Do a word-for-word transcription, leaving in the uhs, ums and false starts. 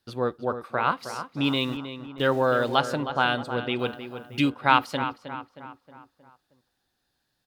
were, were crafts, meaning there were lesson plans where they would do crafts and